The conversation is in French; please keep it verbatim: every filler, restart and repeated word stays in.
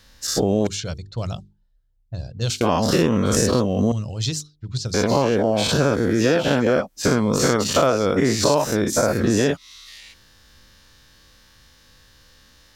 Oh, je suis avec toi là. Euh, D'ailleurs, je fais rentrer euh, au moment où on enregistre. Du coup, ça me fait.